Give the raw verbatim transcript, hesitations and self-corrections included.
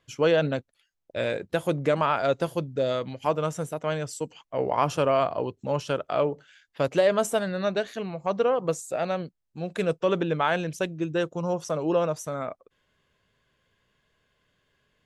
شويه انك آه، تاخد جامعه آه، تاخد آه، محاضره مثلا الساعه تمانية الصبح او عشرة او اتناشر، او فتلاقي مثلا ان انا داخل محاضره بس انا ممكن الطالب اللي معايا اللي مسجل ده يكون هو في سنه اولى وانا في سنه